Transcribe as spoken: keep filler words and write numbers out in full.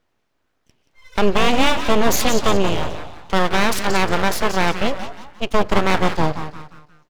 Em deia que no s'hi entenia, que el gas anava massa ràpid i que ho cremava tot.